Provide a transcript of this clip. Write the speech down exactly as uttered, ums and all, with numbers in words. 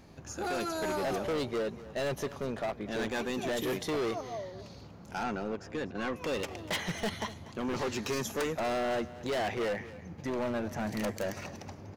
So I feel like it's pretty good. That's deal. pretty good, and it's a clean copy too. And I got Banjo Tooie. I don't know, it looks good. I never played it. You want me to hold your games for you? Uh, yeah, here. Do one at a time here. Okay.